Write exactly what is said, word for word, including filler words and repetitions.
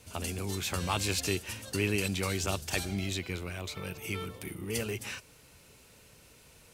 And he knows Her Majesty really enjoys that type of music as well, so it, he would be really